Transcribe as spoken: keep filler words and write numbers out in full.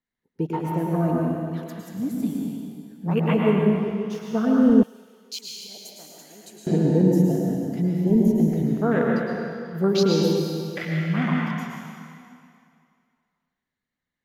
because they're going, that's what's missing, right? I've been trying to convince them, convince and convert versus connect.